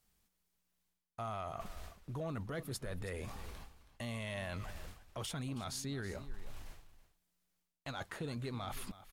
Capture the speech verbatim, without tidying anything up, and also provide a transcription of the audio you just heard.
uh, going to breakfast that day, and I was trying to eat my cereal, and I couldn't get my